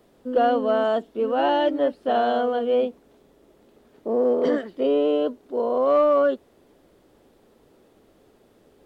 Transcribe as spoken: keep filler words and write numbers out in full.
воспевает соловей. Ух ты, пой.